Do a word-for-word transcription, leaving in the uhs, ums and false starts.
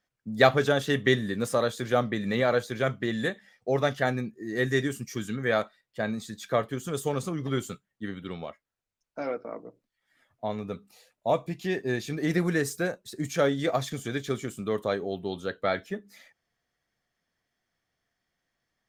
Yapacağın şey belli, nasıl araştıracağın belli, neyi araştıracağın belli. Oradan kendin, eee, elde ediyorsun çözümü veya kendin, işte, çıkartıyorsun ve sonrasında uyguluyorsun gibi bir durum var. Evet abi. Anladım. Abi peki, eee, şimdi A W S'te işte üç ayı aşkın süredir çalışıyorsun. dört ay oldu olacak belki.